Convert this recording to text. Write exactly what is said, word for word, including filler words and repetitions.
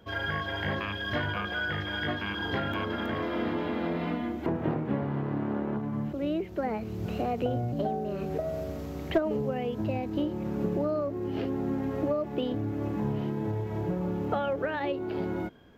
Please bless Teddy. Amen. Don't worry, Teddy. We'll, we'll be all right.